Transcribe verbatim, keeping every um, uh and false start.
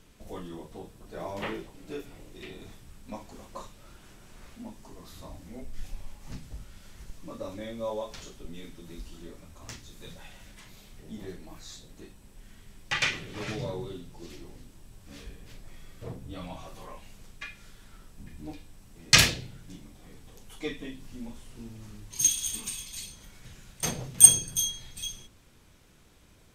残りを取ってあげて、えー、枕か枕さんをまだ面側ちょっとミュートできるような感じで入れまして、ロゴが上に来るように、えー、ヤマハドラムの、えー、リムヘッドをつけていきます。